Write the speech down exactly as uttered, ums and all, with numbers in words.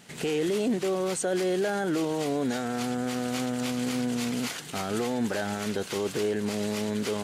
Qué lindo sale la luna, alumbrando todo el mundo.